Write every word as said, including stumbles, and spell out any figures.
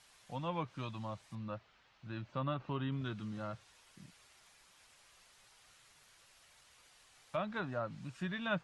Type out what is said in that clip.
Ona bakıyordum aslında. Sana sorayım dedim ya. Kanka ya bu freelance